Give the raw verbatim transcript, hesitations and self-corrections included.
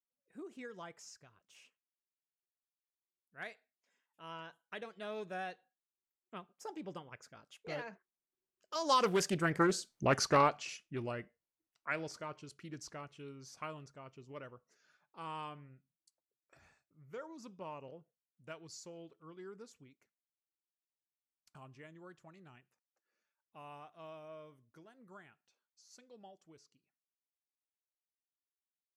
who here likes scotch? Right? Uh, I don't know that, well, some people don't like scotch, but yeah. A lot of whiskey drinkers like scotch. You like Islay scotches, peated scotches, Highland scotches, whatever. Um, there was a bottle that was sold earlier this week on January twenty-ninth uh, of Glen Grant single malt whiskey.